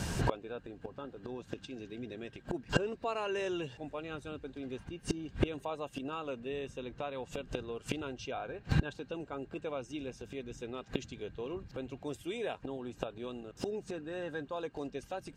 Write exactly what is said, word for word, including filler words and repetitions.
o cantitate importantă, două sute cincizeci de mii de metri cubi. În paralel, Compania Națională pentru Investiții e în faza finală de selectare a ofertelor financiare. Ne așteptăm ca în câteva zile să fie desemnat câștigătorul pentru construirea noului stadion, funcție de eventuale contestații